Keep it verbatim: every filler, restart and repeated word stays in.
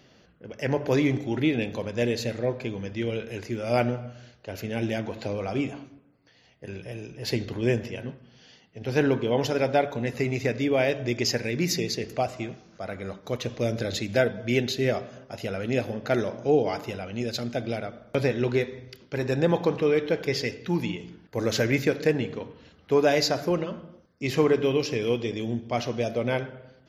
hemos podido incurrir en cometer ese error que cometió el, el ciudadano, que al final le ha costado la vida, el, el, esa imprudencia, ¿no? Entonces lo que vamos a tratar con esta iniciativa es de que se revise ese espacio para que los coches puedan transitar, bien sea hacia la avenida Juan Carlos o hacia la avenida Santa Clara. Entonces lo que pretendemos con todo esto es que se estudie por los servicios técnicos toda esa zona y sobre todo se dote de un paso peatonal